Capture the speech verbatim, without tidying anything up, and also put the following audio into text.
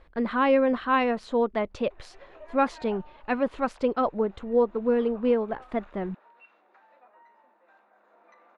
and higher and higher soared their tips, thrusting, ever thrusting upward toward the whirling wheel that fed them.